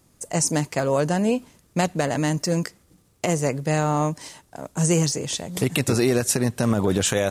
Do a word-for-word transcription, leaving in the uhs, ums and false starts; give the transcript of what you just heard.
Ezt meg kell oldani, mert belementünk ezekbe a, az érzésekbe. Egyébként az élet szerintem megoldja saját